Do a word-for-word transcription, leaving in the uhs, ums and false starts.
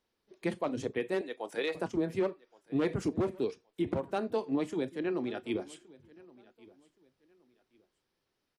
que es cuando se pretende conceder esta subvención, no hay presupuestos y, por tanto, no hay subvenciones nominativas.